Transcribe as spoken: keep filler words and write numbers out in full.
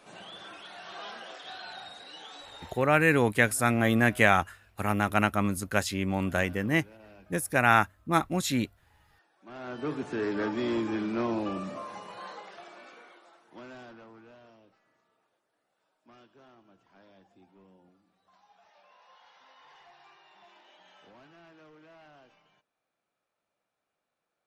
来られるお客さんがいなきゃ、これはなかなか難しい問題でね。ですから、まあ、もし、